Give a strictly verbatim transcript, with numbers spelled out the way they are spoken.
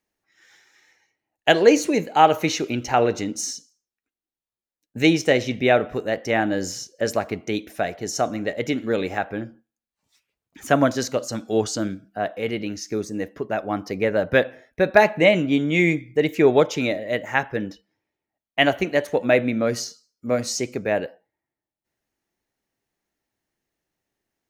At least with artificial intelligence, these days you'd be able to put that down as as like a deep fake, as something that it didn't really happen. Someone's just got some awesome uh, editing skills and they've put that one together. But but back then you knew that if you were watching it, it happened. And I think that's what made me most most sick about it.